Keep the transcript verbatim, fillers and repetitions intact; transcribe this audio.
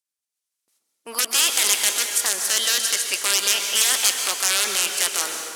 গোটেই এলেকাটোত চাঞ্চল্যৰ সৃষ্টি কৰিলে এয়া এক প্ৰকাৰৰ নিৰ্যাতন।